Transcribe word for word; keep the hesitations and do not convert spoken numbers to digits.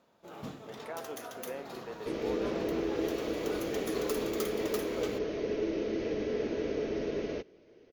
Nel caso di studenti delle scuole superiori